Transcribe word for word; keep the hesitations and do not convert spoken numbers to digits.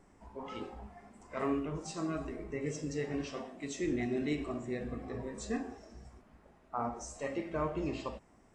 কঠিন, কারণটা হচ্ছে আমরা দেখেছেন যে এখানে সব কিছুই ম্যানুয়ালি কনফিগার করতে হয়েছে, আর স্ট্যাটিক রাউটিং এ সব